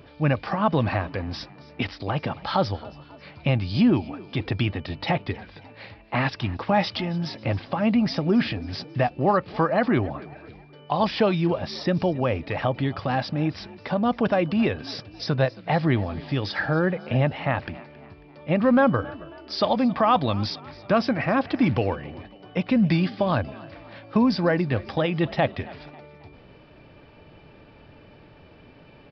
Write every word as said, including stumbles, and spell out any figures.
When a problem happens, it's like a puzzle, and you get to be the detective, asking questions and finding solutions that work for everyone. I'll show you a simple way to help your classmates come up with ideas so that everyone feels heard and happy. And remember, solving problems doesn't have to be boring. It can be fun. Who's ready to play detective?